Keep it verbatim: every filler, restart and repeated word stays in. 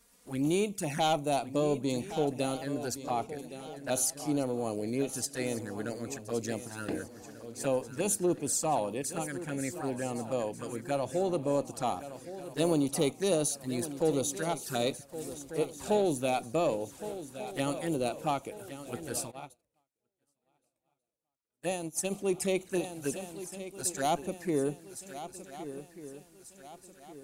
we need to have that bow being pulled down into this pocket. That's key number one. We need it to stay in here. We don't want your bow jumping out of there. So this loop is solid. It's not going to come any further down the bow, but we've got to hold the bow at the top. Then when you take this and you pull the strap tight, it pulls that bow down into that pocket with this elastic. Then simply take the, the, the strap up here,